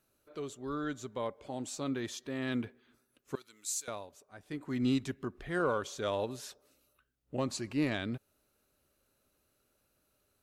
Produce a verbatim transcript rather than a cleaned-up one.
Those words about Palm Sunday stand for themselves. I think we need to prepare ourselves once again